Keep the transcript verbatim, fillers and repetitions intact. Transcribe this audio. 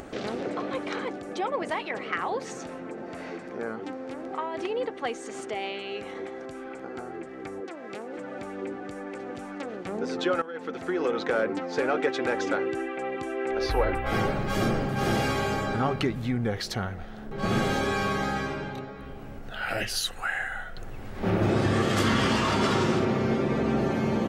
Oh my God, Jonah, was that your house? Yeah. Aw, uh, do you need a place to stay? This is Jonah Ray for the Freeloaders Guide, saying I'll get you next time. I swear. And I'll get you next time. I swear.